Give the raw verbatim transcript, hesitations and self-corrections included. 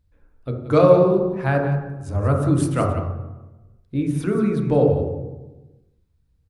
A go had Zarathustra. He threw his ball.